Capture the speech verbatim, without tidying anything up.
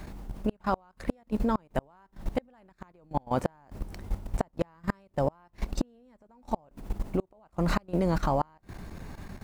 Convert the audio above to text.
มีภาวะเครียดนิดหน่อยแต่ว่าไม่เป็นไรนะคะเดี๋ยวหมอจะจัดยาให้แต่ว่าทีนี้เนี่ยจะต้องขอรู้ประวัติคนไข้นิดนึงอะค่ะว่า